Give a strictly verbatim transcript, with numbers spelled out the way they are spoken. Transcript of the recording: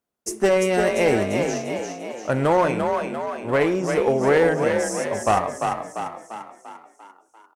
this day and age, annoying, raise awareness about